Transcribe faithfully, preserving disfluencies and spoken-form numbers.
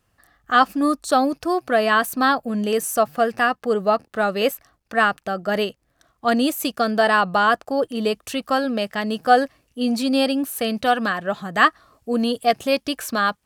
आफ्नो चौथो प्रयासमा उनले सफलतापूर्वक प्रवेश प्राप्त गरे अनि सिकन्दराबादको इलेक्ट्रिकल मेकानिकल इन्जिनियरिङ सेन्टरमा रहँदा उनी एथलेटिक्समा